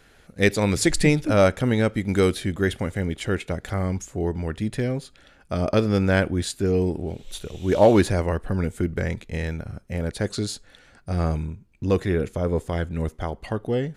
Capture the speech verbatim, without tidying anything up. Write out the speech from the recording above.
It's on the sixteenth. Uh, coming up, you can go to grace point family church dot com for more details. Uh, other than that, we still, well, still, we always have our permanent food bank in uh, Anna, Texas, um, located at five oh five North Powell Parkway.